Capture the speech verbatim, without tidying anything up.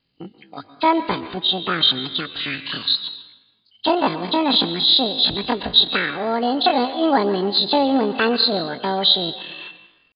我根本不知道什么叫 podcast， 真的，我真的什么事什么都不知道，我连这个英文名字、这个英文单字我都是